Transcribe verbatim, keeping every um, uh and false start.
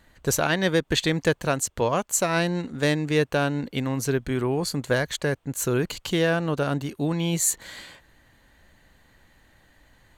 Das eine wird bestimmt der Transport sein, wenn wir dann in unsere Büros und Werkstätten zurückkehren oder an die Unis.